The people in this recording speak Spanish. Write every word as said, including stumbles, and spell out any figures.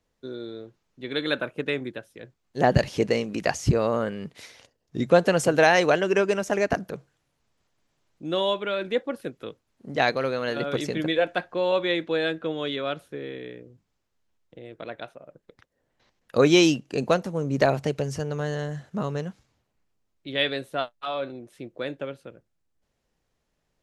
Uh, yo creo que la tarjeta de invitación. La tarjeta de invitación. ¿Y cuánto nos saldrá? Igual no creo que nos salga tanto. No, pero el diez por ciento. Ya, coloquemos el diez Para por ciento. imprimir hartas copias y puedan como llevarse eh, para la casa después. Oye, ¿y en cuántos invitados estáis pensando más, más o menos? Y ya he pensado en cincuenta personas.